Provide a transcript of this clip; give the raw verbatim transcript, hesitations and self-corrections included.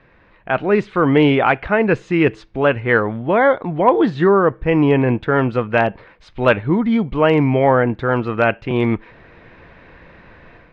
At least for me, I kind of see it split here. Where, what was your opinion in terms of that split? Who do you blame more in terms of that team